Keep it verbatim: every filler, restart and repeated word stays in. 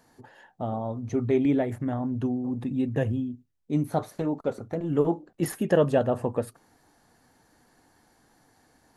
अ, जो daily life में हम दूध, ये दही, इन सब से वो कर सकते हैं। लोग इसकी तरफ ज्यादा फोकस